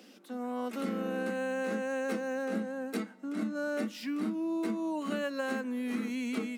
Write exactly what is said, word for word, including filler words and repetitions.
le jour et la nuit.